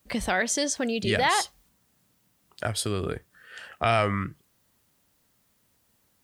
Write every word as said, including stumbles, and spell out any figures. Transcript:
catharsis when you do yes. that? Absolutely. Um,